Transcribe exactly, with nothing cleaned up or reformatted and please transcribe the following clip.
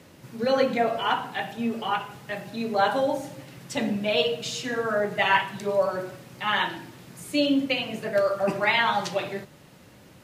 really go up a few a few levels to make sure that you're um, seeing things that are around what you're